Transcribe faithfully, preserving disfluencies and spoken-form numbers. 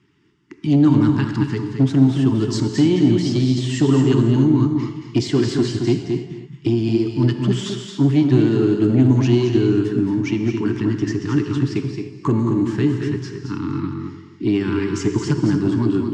énorme impact en fait, non seulement sur notre santé, mais aussi sur l'environnement et sur la société. Et on a tous envie de, de mieux manger, de manger mieux pour la planète, et cetera. La question c'est comment on fait en fait. Euh, et, euh, et c'est pour ça qu'on a besoin de